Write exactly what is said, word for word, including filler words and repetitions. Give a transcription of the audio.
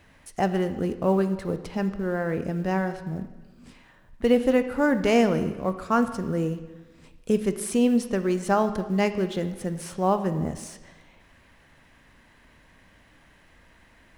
evidently owing to a temporary embarrassment. But if it occur daily or constantly, if it seems the result of negligence and slovenliness,